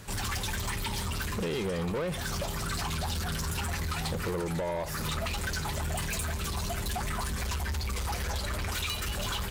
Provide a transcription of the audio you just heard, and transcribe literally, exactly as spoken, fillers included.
Where you going, boy? Like a little bath.